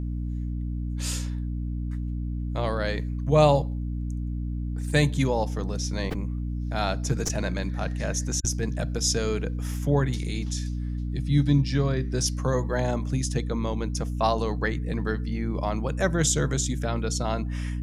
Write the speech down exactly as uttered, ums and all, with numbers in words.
All right. Well, thank you all for listening uh, to the Tenet Men podcast. This has been episode forty-eight. If you've enjoyed this program, please take a moment to follow, rate, and review on whatever service you found us on.